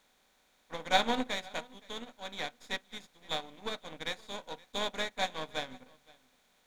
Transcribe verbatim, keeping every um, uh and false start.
Programon kaj statuton oni akceptis dum la unua kongreso oktobre kaj novembre.